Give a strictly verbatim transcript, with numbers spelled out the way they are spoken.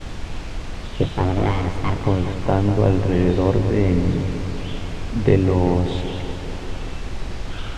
que podrían estar constando alrededor de, de los